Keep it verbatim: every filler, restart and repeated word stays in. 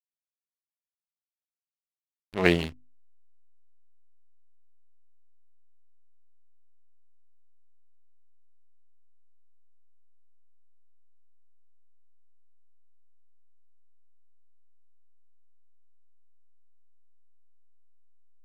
Oui.